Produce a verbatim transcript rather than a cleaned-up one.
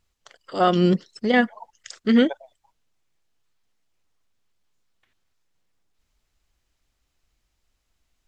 Um, yeah. Hmm.